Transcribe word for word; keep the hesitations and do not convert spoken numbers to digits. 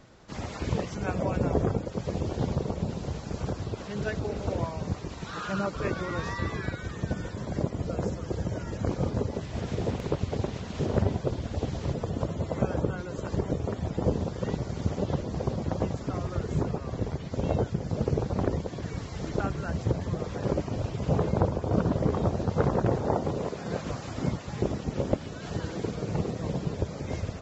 It's nормально. 現在工法は行っているようです。